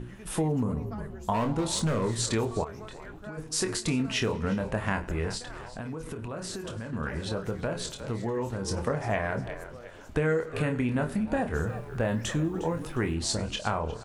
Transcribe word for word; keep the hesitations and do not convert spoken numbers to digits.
Full moon, on the snow still white, with sixteen children at the happiest, and with the blessed memories of the best the world has ever had, there can be nothing better than two or three such hours.